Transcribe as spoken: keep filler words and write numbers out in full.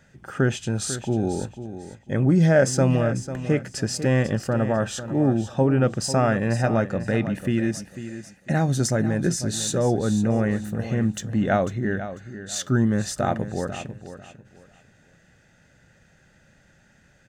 Christian school, and we had someone pick to stand in front of our school holding up a sign, and it had like a baby fetus, and I was just like, man, this is so annoying for him to be out here screaming stop abortion.